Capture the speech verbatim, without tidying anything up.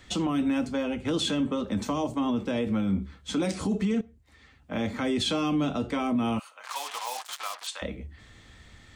Mastermind netwerk, heel simpel, in twaalf maanden tijd met een select groepje uh, ga je samen elkaar naar grote hoogtes laten stijgen.